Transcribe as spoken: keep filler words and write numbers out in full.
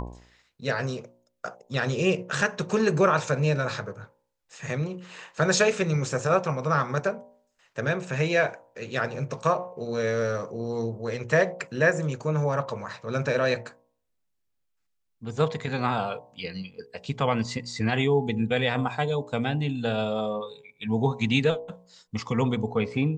يعني يعني ايه، خدت كل الجرعه الفنيه اللي انا حاببها. فاهمني؟ فانا شايف ان مسلسلات رمضان عامه، تمام، فهي يعني انتقاء و... و... وانتاج لازم يكون هو رقم واحد. ولا انت ايه رايك؟ بالظبط كده. انا يعني اكيد طبعا الس- السيناريو بالنسبه لي اهم حاجه، وكمان ال- الوجوه الجديده مش كلهم بيبقوا كويسين.